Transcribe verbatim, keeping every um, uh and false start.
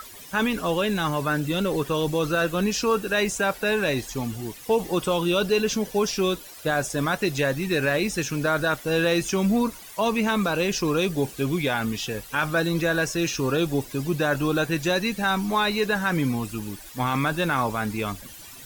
همین آقای نهاوندیان اتاق بازرگانی شد رئیس دفتر رئیس جمهور. خب اتاقی‌ها دلشون خوش شد که از سمت جدید رئیسشون در دفتر رئیس جمهور آبی هم برای شورای گفتگو گرم میشه. اولین جلسه شورای گفتگو در دولت جدید هم مؤید همین موضوع بود. محمد نهاوندیان.